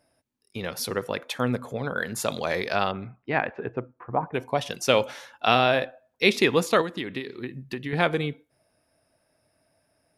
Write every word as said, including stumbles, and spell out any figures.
you know, sort of like turn the corner in some way? Um, yeah, it's, it's a provocative question. So, uh, H T, let's start with you. Do, did you have any